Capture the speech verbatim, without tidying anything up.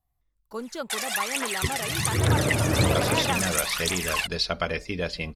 கொஞ்சம் கூட பயம் இல்லாம ரயில் Las personas heridas, desaparecidas y en